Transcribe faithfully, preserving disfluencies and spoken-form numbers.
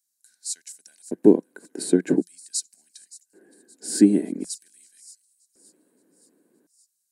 Search for that a book, the search will be disappointing. Seeing is believing.